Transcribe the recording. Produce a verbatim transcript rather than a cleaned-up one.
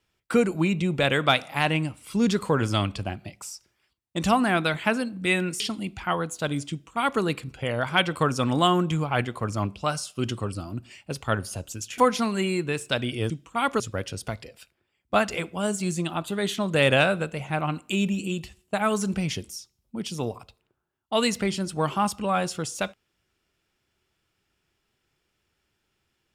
Could we do better by adding fludrocortisone to that mix? Until now, there hasn't been sufficiently powered studies to properly compare hydrocortisone alone to hydrocortisone plus fludrocortisone as part of sepsis treatment. Fortunately, this study is properly retrospective, but it was using observational data that they had on eighty-eight thousand patients, which is a lot. All these patients were hospitalized for septic